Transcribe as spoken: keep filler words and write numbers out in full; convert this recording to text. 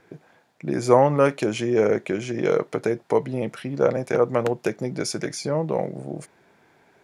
les zones là, que j'ai euh, que j'ai euh, peut-être pas bien pris là, à l'intérieur de ma note technique de sélection. Donc, vous